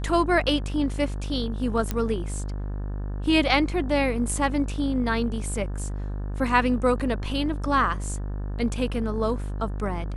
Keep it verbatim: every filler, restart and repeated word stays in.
October eighteen fifteen, he was released. He had entered there in seventeen ninety-six for having broken a pane of glass and taken a loaf of bread.